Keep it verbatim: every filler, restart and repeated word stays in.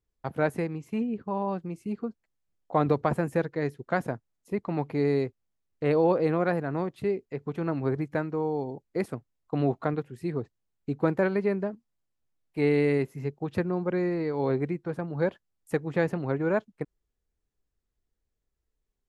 La frase de mis hijos, mis hijos, cuando pasan cerca de su casa, ¿sí? Como que eh, o en horas de la noche escucha una mujer gritando eso, como buscando a sus hijos. Y cuenta la leyenda que si se escucha el nombre o el grito de esa mujer, se escucha a esa mujer llorar, que